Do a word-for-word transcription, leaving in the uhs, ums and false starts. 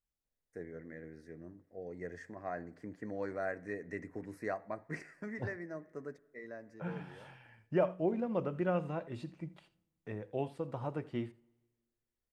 seviyorum Eurovision'un. O yarışma halini kim kime oy verdi dedikodusu yapmak bile bir noktada çok eğlenceli oluyor. Ya oylamada biraz daha eşitlik e, olsa daha da keyifli